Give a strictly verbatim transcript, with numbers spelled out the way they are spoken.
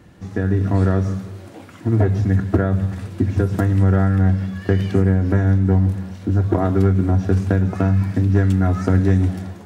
Chceli oraz wiecznych praw i przesłań moralne, te, które będą zapadły w nasze serca, będziemy na co dzień